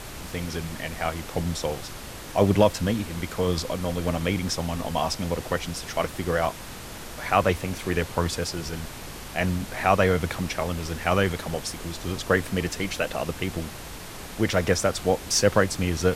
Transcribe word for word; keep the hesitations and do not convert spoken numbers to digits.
things and, and how he problem solves. I would love to meet him because I normally when I'm meeting someone, I'm asking a lot of questions to try to figure out how they think through their processes and, and how they overcome challenges and how they overcome obstacles, because it's great for me to teach that to other people, which I guess that's what separates me, is that